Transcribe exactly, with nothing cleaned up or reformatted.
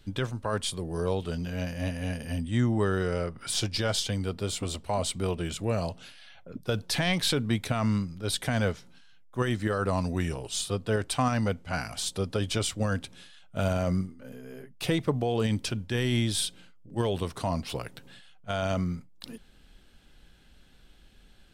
in different parts of the world, and and, and you were uh, suggesting that this was a possibility as well. The tanks had become this kind of graveyard on wheels, that their time had passed, that they just weren't um, capable in today's world of conflict. Um,